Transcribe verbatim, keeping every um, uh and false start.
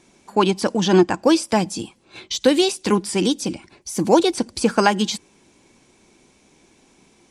находится уже на такой стадии, что весь труд целителя сводится к психологическому